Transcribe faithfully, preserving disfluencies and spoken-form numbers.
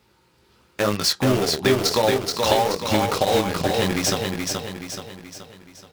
And the schools, they would call, call, call, call, pretend to be something, to be something, to be something, to be something, to be something.